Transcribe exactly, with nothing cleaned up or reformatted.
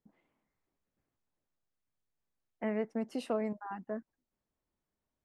Evet, müthiş oyunlardı.